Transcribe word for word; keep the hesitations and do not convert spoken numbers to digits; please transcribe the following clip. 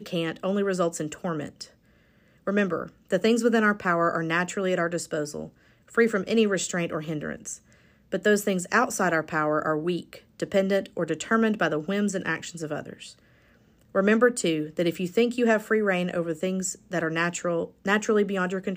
can't only results in torment. Remember, the things within our power are naturally at our disposal, free from any restraint or hindrance. But those things outside our power are weak, dependent, or determined by the whims and actions of others. Remember, too, that if you think you have free rein over things that are natural, naturally beyond your control,